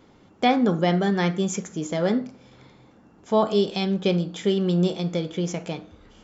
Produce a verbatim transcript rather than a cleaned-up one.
ten November nineteen sixty seven four A M twenty three minute and thirty three Second